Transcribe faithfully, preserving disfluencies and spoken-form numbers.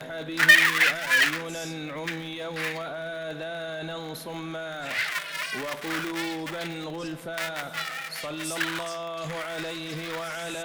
به أعينا عميا وآذانا صما وقلوبا غلفا صلى الله عليه وعلى